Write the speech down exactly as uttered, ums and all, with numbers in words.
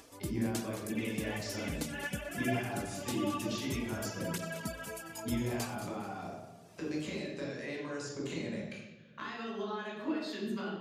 You have like the maniac son. You have the, the cheating husband. You have uh, the mechanic, the amorous mechanic. I have a lot of questions about